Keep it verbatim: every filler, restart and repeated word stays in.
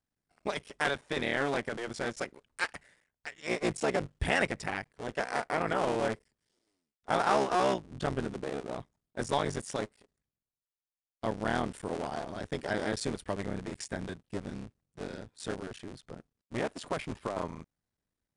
like out of thin air, like on the other side. It's like I, it's like a panic attack. Like I, I don't know. Like I'll, I'll I'll jump into the beta though, as long as it's like around for a while. I think I, I assume it's probably going to be extended given the server issues. But we had this question from